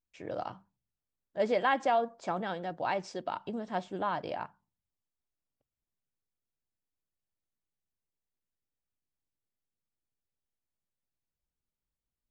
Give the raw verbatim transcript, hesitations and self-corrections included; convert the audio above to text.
值啦。而且辣椒小鸟应该不爱吃吧，因为它是辣的呀。